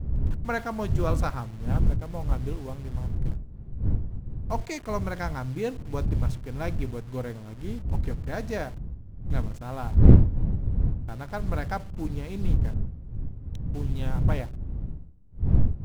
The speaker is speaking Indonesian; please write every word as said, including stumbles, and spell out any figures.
Mereka mau jual sahamnya, mereka mau ngambil uang di market. Oke, kalau mereka ngambil buat dimasukin lagi, buat goreng lagi, oke-oke aja, nggak masalah. Karena kan mereka punya ini kan, punya apa ya?